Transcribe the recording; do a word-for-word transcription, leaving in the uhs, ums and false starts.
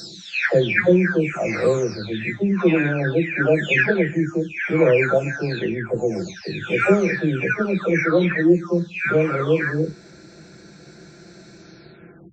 seiscientos alrededor de veinticinco millones de estudiantes en beneficio de los habitantes de dicha comuna. Las licitaciones para este gran proyecto de alrededor de